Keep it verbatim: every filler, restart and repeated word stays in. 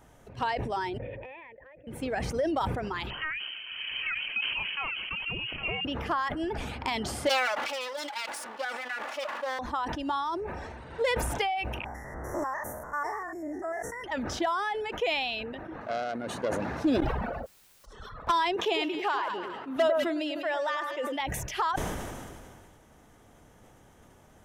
pipeline. And I can see Rush Limbaugh from my Andy Cotton and Sarah Palin, ex-Governor Pitbull hockey mom. Lipstick of John McCain. Uh, no, she doesn't. Hmm. I'm Candy Cotton. Vote for me for Alaska's next top